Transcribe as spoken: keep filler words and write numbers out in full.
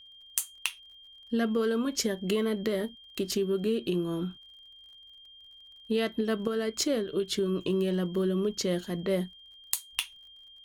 Labolo mucek gin adek kicibogi i ngom. Yat labolo acel ocung i nge labolo mucek adek.